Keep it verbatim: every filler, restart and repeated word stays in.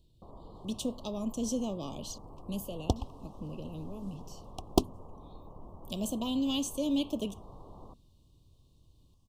birçok avantajı da var. Mesela aklına gelen var mı hiç? Ya mesela ben üniversiteye Amerika'da gittim.